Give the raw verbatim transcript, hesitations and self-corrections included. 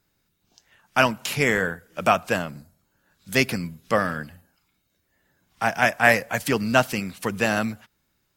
I don't care about them. They can burn. I, I, I feel nothing for them.